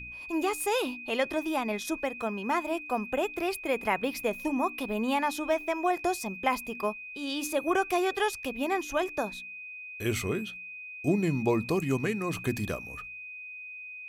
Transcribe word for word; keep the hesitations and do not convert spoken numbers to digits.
Ya sé, el otro día en el súper con mi madre compré tres Tetrabricks de zumo que venían a su vez envueltos en plástico y seguro que hay otros que vienen sueltos. Eso es, un envoltorio menos que tiramos.